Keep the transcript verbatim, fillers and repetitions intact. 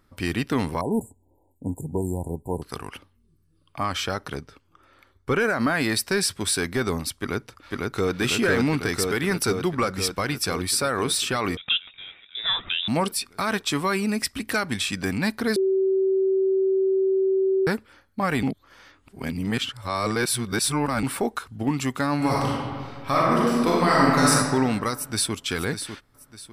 Pierit în valuri? Întrebă iar reporterul. Așa cred. Părerea mea este, spuse Gideon Spilett, că, deși ai multă experiență, dubla dispariția lui Cyrus și a lui morți are ceva inexplicabil și de necrezut. Marinu, Wenimeș, Halesu de slura în foc, bun juca în var. Harul tocmai aruncat acolo un braț de surcele